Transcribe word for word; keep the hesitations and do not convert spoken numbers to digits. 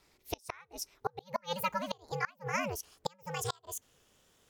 fechadas obrigam eles a conviverem. E nós, humanos, temos umas regras